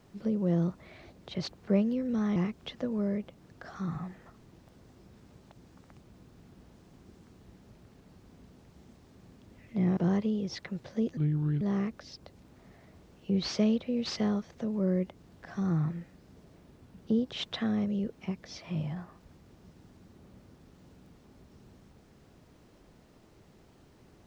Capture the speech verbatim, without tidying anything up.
simply will just bring your mind back to the word calm. Now, body is completely relaxed. You say to yourself the word calm each time you exhale.